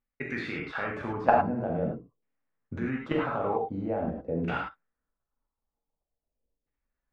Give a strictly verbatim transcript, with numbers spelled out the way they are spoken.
뜻이 잘 들어오지 않는다면 늙게 하다로 이해하면 된다.